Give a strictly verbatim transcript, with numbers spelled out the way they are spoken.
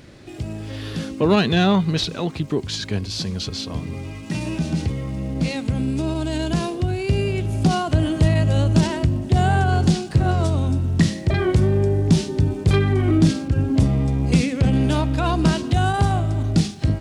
But right now, Mister Elkie Brooks is going to sing us a song.